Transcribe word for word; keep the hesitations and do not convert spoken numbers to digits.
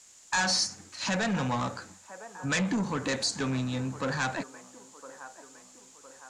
As Theban Nomaq, Mentuhotep's dominion perhaps